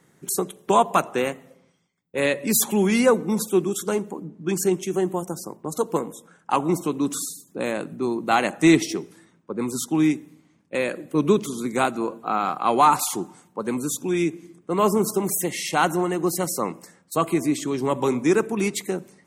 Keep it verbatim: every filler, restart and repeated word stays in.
O Santo topa até é, excluir alguns produtos da, do incentivo à importação. Nós topamos. Alguns produtos é, do, da área têxtil, podemos excluir. É, produtos ligados a, ao aço, podemos excluir. Então, nós não estamos fechados a uma negociação. Só que existe hoje uma bandeira política